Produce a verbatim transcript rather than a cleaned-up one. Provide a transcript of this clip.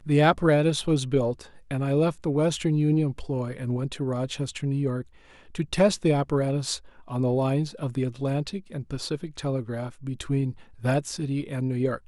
The apparatus was built, and I left the Western Union employ and went to Rochester, New York, to test the apparatus on the lines of the Atlantic and Pacific Telegraph between that city and New York.